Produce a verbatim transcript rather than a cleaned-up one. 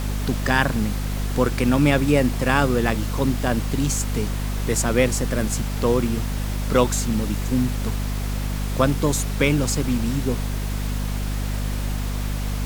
tu carne, porque no me había entrado el aguijón tan triste de saberse transitorio, próximo difunto. Cuántos pelos he vivido,